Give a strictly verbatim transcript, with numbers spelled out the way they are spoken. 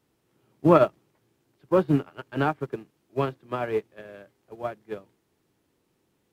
Well, supposing an African wants to marry uh, a white girl,